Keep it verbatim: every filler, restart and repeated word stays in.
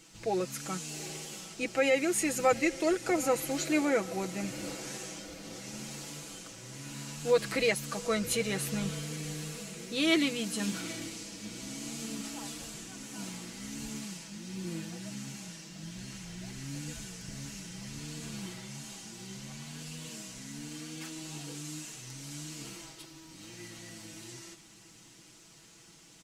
Полоцка и появился из воды только в засушливые годы. Вот крест какой интересный, еле виден.